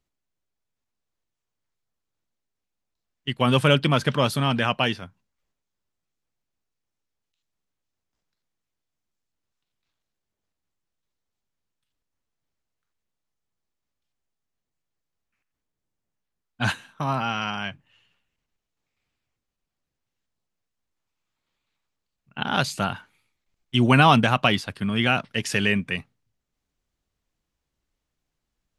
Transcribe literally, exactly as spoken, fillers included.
¿Y cuándo fue la última vez que probaste una bandeja paisa? Ah, ah, está. Y buena bandeja paisa, que uno diga excelente.